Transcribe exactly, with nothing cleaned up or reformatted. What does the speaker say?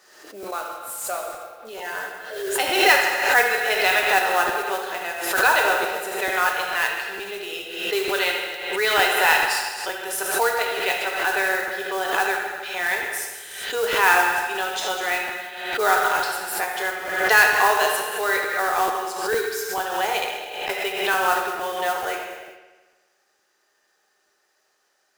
months. So yeah, I think that's part of the pandemic that a lot of people kind of forgot about, because if they're not in that community, they wouldn't realize that, like, the support that you get from other people and other parents who have, you know, children who are on the autism spectrum, that all that support or all those groups went away. I think not a lot of people know, like,